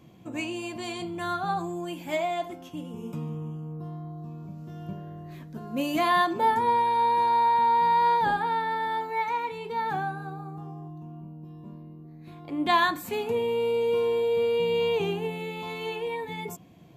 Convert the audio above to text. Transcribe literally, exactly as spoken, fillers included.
Even though we have the key, but me, I'm already gone, and I'm feeling